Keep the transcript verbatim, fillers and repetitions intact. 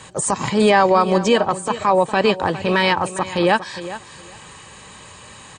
الصحية ومدير الصحة وفريق الحماية الصحية.